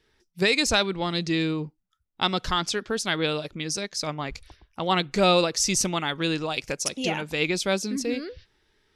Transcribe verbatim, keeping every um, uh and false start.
Vegas, I would want to do. I'm a concert person. I really like music, so I'm like, I want to go like see someone I really like that's like yeah. doing a Vegas residency. Mm-hmm.